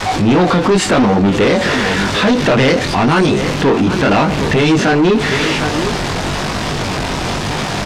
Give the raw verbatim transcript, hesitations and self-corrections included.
身を隠したのを見て、入ったで穴にと言ったら、店員さんに